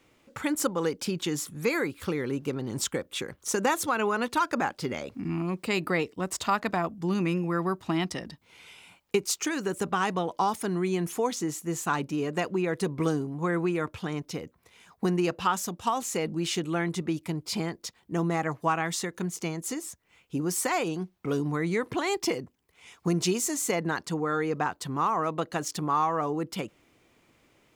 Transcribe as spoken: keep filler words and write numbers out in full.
principle it teaches very clearly given in Scripture. So that's what I want to talk about today. Okay, great. Let's talk about blooming where we're planted. It's true that the Bible often reinforces this idea that we are to bloom where we are planted. When the Apostle Paul said we should learn to be content no matter what our circumstances, he was saying, bloom where you're planted. When Jesus said not to worry about tomorrow because tomorrow would take